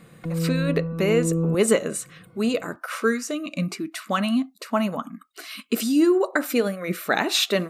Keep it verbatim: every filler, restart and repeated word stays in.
Food Biz Whizzes. We are cruising into twenty twenty-one. If you are feeling refreshed and